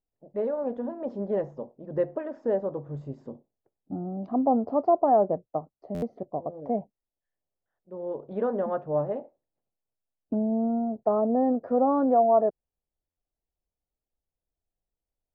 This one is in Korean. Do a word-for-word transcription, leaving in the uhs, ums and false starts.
내용이 좀 흥미진진했어. 이거 넷플릭스에서도 볼 수 있어. 음, 한번 찾아봐야겠다. 재밌을 것 어, 같아. 너 이런 영화 좋아해? 음, 나는 그런 영화를